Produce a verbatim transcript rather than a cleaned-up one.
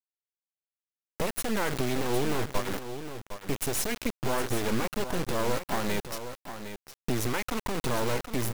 That's an Arduino Uno board. It's a circuit board with a microcontroller on it. This microcontroller is